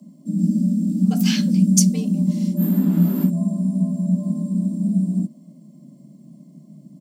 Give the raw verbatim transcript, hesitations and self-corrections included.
What's happening to me?